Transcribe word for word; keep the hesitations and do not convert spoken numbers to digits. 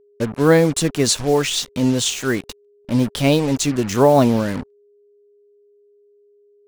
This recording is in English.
The groom took his horse in the street, and he came into the drawing-room.